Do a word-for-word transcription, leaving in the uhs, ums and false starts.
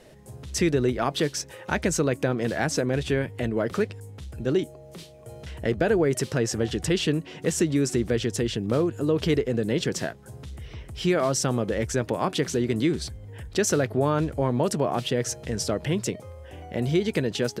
To delete objects, I can select them in the Asset Manager and right-click, Delete. A better way to place vegetation is to use the Vegetation mode located in the Nature tab. Here are some of the example objects that you can use. Just select one or multiple objects and start painting. And here you can adjust